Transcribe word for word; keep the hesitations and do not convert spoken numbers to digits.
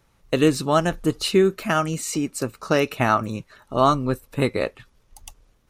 It is one of the two county seats of Clay County, along with Piggott.